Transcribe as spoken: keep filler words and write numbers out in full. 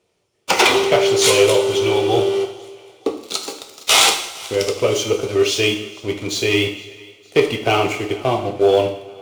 Cash the soil off as normal. If we have a closer look at the receipt, we can see fifty pounds for your compartment one,